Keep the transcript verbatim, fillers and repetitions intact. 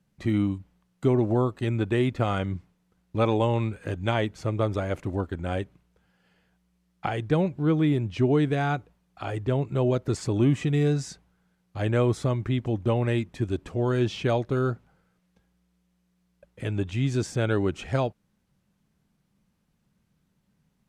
to go to work in the daytime, let alone at night. Sometimes I have to work at night. I don't really enjoy that. I don't know what the solution is. I know some people donate to the Torres Shelter and the Jesus Center, which help